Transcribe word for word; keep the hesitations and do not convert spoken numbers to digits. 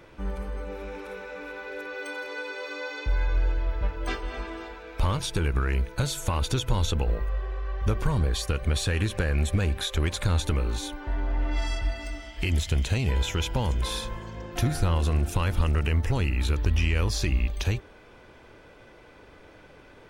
Parts delivery as fast as possible. The promise that Mercedes-Benz makes to its customers. Instantaneous response. two thousand five hundred employees at the G L C take